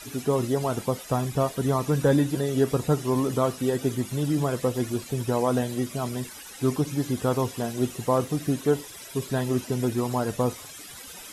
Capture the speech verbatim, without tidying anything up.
चुका है और ये हमारे पास टाइम था। और यहाँ पे इंटेलिजेंस ने ये परफेक्ट रोल अदा किया है कि जितनी भी हमारे पास एग्जिस्टिंग जावा लैंग्वेज में हमने जो कुछ भी सीखा था उस लैंग्वेज के पावरफुल फीचर उस लैंग्वेज के अंदर जो हमारे पास